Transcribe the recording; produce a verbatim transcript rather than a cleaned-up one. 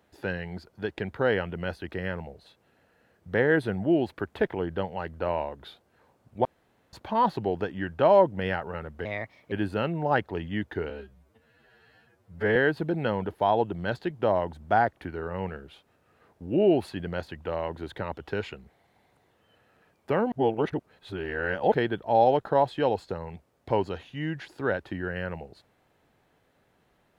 things that can prey on domestic animals. Bears and wolves particularly don't like dogs. While it's possible that your dog may outrun a bear, it is unlikely you could. Bears have been known to follow domestic dogs back to their owners. Wolves see domestic dogs as competition. Thermal area located all across Yellowstone pose a huge threat to your animals.